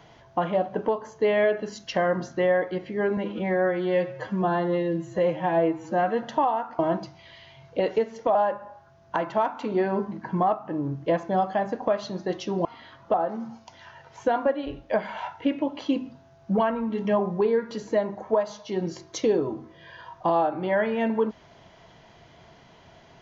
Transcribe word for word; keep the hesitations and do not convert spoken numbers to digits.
I'll have the books there, the charms there. If you're in the area, come on in and say hi. It's not a talk. It, it's but I talk to you. You come up and ask me all kinds of questions that you want. But somebody, uh, people keep wanting to know where to send questions to. Uh, Marianne would